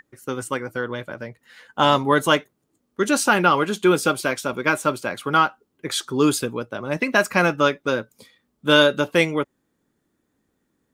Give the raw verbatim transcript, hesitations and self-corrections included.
So this is like the third wave, I think, um, where it's like, we're just signed on. We're just doing Substack stuff. We got Substacks. We're not exclusive with them. And I think that's kind of like the, the, the thing where